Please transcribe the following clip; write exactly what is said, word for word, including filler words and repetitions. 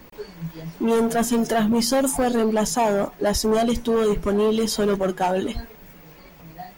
Mientras el transmisor fue reemplazado, la señal estuvo disponible solo por cable.